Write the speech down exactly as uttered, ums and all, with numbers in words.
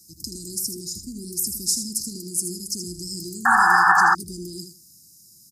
قال رئيس الحكومة مصطفى شهد خلال زيارة نادها اليوم إلى معبد جبل النبي